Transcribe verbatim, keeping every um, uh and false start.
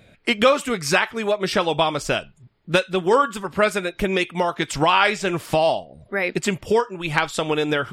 It goes to exactly what Michelle Obama said, that the words of a president can make markets rise and fall. Right. It's important we have someone in there